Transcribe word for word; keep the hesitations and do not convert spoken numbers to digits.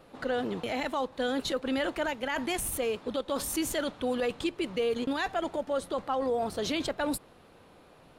crânio. É revoltante. Eu primeiro quero agradecer o doutor Cícero Túlio, a equipe dele. Não é pelo compositor Paulo Onça, gente, é pelo